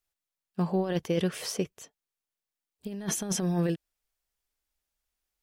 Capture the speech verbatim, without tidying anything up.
Och håret är rufsigt. Det är nästan som hon vill